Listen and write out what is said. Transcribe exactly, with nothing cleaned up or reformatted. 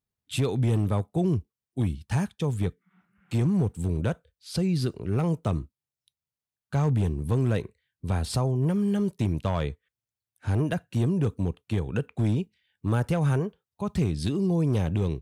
triệu biền vào cung, ủy thác cho việc kiếm một vùng đất xây dựng lăng tẩm. Cao Biền vâng lệnh, và sau năm năm tìm tòi, hắn đã kiếm được một kiểu đất quý mà theo hắn có thể giữ ngôi nhà Đường